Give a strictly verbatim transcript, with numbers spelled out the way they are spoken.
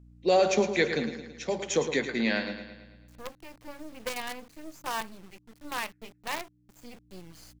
La çok yakın. Çok çok yakın yani. Çok yakın. Bir de yani tüm sahildeki tüm erkekler silip giymiş.